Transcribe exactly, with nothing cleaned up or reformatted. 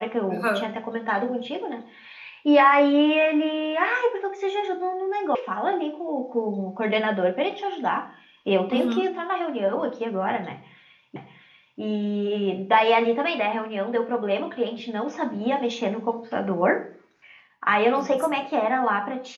que eu uhum. tinha até comentado contigo, né? E aí ele, ai, porque eu preciso de ajuda no negócio. Fala ali com, com o coordenador pra ele te ajudar. Eu tenho uhum. que entrar na reunião aqui agora, né? E daí ali também, né, a reunião deu problema, o cliente não sabia mexer no computador. Aí eu não sei como é que era lá pra ti,